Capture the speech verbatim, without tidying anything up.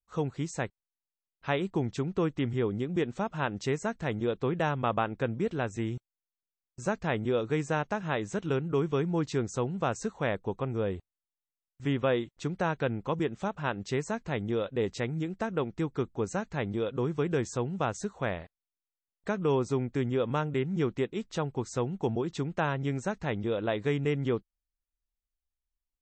không khí sạch. Hãy cùng chúng tôi tìm hiểu những biện pháp hạn chế rác thải nhựa tối đa mà bạn cần biết là gì. Rác thải nhựa gây ra tác hại rất lớn đối với môi trường sống và sức khỏe của con người. Vì vậy, chúng ta cần có biện pháp hạn chế rác thải nhựa để tránh những tác động tiêu cực của rác thải nhựa đối với đời sống và sức khỏe. Các đồ dùng từ nhựa mang đến nhiều tiện ích trong cuộc sống của mỗi chúng ta, nhưng rác thải nhựa lại gây nên nhiều